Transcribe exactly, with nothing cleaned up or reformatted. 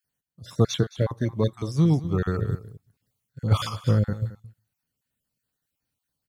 אחרי שהכרתי את בת הזוג, איך